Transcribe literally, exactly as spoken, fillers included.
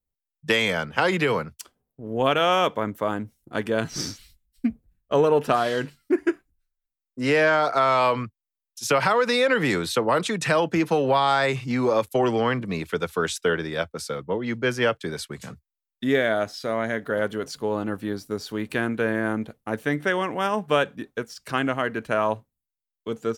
Dan. How you doing? What up? I'm fine, I guess. A little tired. yeah. Um, so how are the interviews? So why don't you tell people why you uh, forlorned me for the first third of the episode? What were you busy up to this weekend? Yeah, so I had graduate school interviews this weekend, and I think they went well, but it's kind of hard to tell with this